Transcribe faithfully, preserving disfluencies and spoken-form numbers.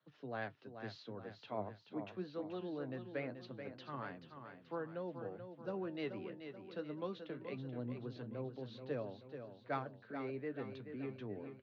laughed at this sort of talk, which was a little in advance of the times, for a noble, though an idiot, to the most of England was a noble still, God created and to be adored.